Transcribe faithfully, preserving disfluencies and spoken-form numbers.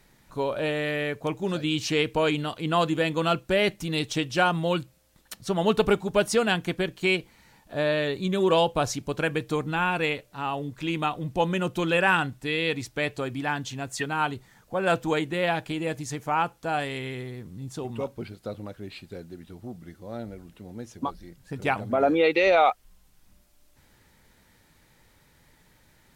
Eh, qualcuno dice poi no, i nodi vengono al pettine, c'è già molt, insomma, molta preoccupazione, anche perché eh, in Europa si potrebbe tornare a un clima un po' meno tollerante rispetto ai bilanci nazionali. Qual è la tua idea? Che idea ti sei fatta? E, insomma... Purtroppo c'è stata una crescita del debito pubblico eh, nell'ultimo mese. Ma, così. Sentiamo. Ma la mia idea